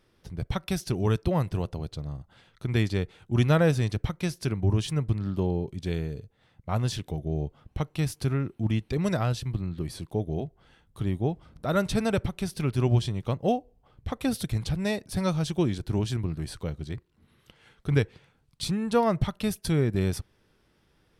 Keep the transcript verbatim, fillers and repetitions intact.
근데 팟캐스트를 오랫동안 들어왔다고 했잖아. 근데 이제 우리나라에서 이제 팟캐스트를 모르시는 분들도 이제 많으실 거고, 팟캐스트를 우리 때문에 아신 분들도 있을 거고, 그리고 다른 채널의 팟캐스트를 들어보시니까 어? 팟캐스트 괜찮네 생각하시고 이제 들어오시는 분들도 있을 거야, 그지? 근데 진정한 팟캐스트에 대해서